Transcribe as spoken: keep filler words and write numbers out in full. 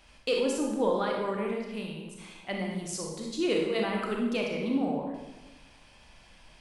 It was the wool I ordered at Haines, and then he sold it you, and I couldn't get any more.